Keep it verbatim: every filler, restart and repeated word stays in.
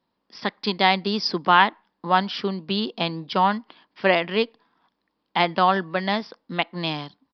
Saktiandi Subat, Wan Shun Bee, and John Frederick Adolphus McNair.